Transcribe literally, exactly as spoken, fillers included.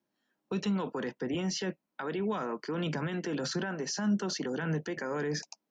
Hoy tengo por experiencia averiguado que únicamente los grandes santos y los grandes pecadores